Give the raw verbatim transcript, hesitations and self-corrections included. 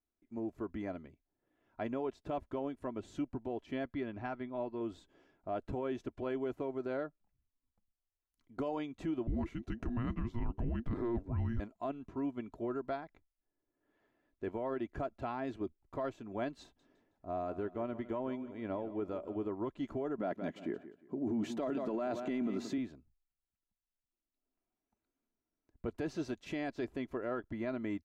move for Bieniemy. I know it's tough going from a Super Bowl champion and having all those uh, toys to play with over there, going to the Washington Commanders that are going to have really an unproven quarterback. They've already cut ties with Carson Wentz. Uh, they're going to be going, you know, with a with a rookie quarterback next year who, who started the last game of the season. But this is a chance, I think, for Eric Bieniemy